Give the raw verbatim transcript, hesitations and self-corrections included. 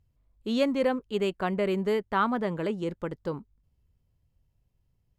இயந்திரம் இதைக் கண்டறிந்து தாமதங்களை ஏற்படுத்தும்.